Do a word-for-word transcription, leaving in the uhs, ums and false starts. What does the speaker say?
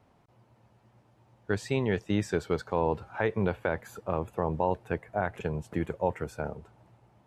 Her senior thesis was called "Heightened Effects of Thrombolytic Actions Due to Ultrasound".